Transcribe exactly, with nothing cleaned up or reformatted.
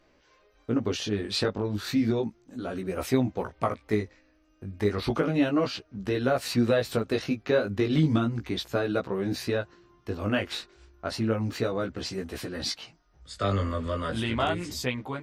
bueno, pues eh, se ha producido la liberación por parte de los ucranianos de la ciudad estratégica de Liman, que está en la provincia de Donetsk. Así lo anunciaba el presidente Zelensky. Liman se encuentra